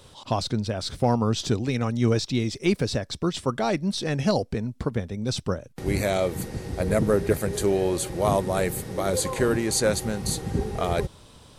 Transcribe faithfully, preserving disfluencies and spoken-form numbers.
Hoskins asked farmers to lean on U S D A's APHIS experts for guidance and help in preventing the spread. We have a number of different tools, wildlife biosecurity assessments, uh,